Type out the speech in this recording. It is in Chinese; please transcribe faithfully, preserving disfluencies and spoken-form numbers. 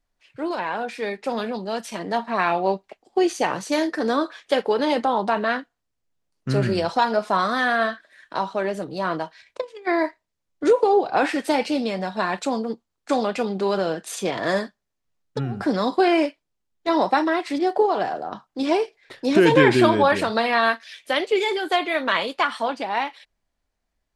如果要是挣了这么多钱的话，我会想先可能在国内帮我爸妈，就是也嗯。换个房啊，啊或者怎么样的。但是如果我要是在这面的话，中中中了这么多的钱，那我嗯。可能会让我爸妈直接过来了。你还你还在那儿对对对生活什对对。么呀？咱直接就在这儿买一大豪宅，